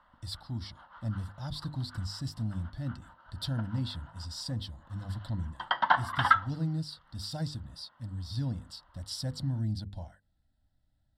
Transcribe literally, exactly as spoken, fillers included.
is crucial, and with obstacles consistently impending, determination is essential in overcoming them. It's this willingness, decisiveness, and resilience that sets Marines apart.